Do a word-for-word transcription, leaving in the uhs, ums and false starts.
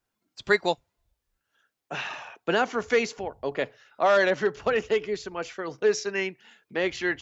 It's a prequel. But not for Phase four. Okay. All right, everybody. Thank you so much for listening. Make sure to